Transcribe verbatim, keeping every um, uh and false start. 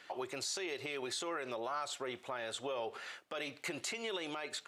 We can see it here. We saw it in the last replay as well, but he continually makes